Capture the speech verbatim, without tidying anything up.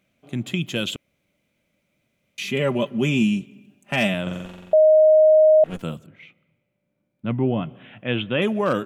can teach us to share what we have with others. Number one, as they work